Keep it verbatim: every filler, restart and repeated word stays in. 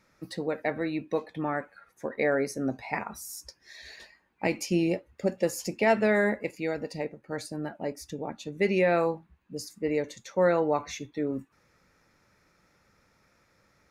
to whatever you bookmark for Aries in the past. I T put this together. If you're the type of person that likes to watch a video, this video tutorial walks you through